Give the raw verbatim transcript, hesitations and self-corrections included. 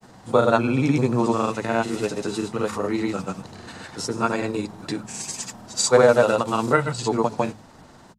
But I'm leaving those on the calculator just for a reason. Because now I need to square that number, zero point